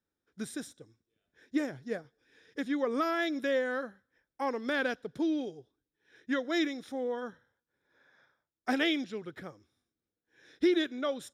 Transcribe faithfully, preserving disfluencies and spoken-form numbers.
the system. Yeah, yeah. If you were lying there on a mat at the pool, you're waiting for an angel to come. He didn't know